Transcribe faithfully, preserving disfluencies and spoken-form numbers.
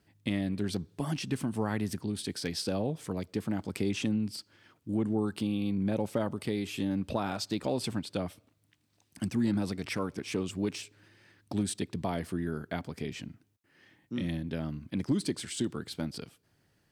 And there's a bunch of different varieties of glue sticks they sell for like different applications, woodworking, metal fabrication, plastic, all this different stuff. And three M has like a chart that shows which glue stick to buy for your application. Mm. And um, and the glue sticks are super expensive.